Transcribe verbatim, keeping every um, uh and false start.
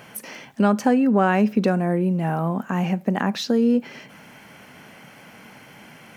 And I'll tell you why if you don't already know. I have been actually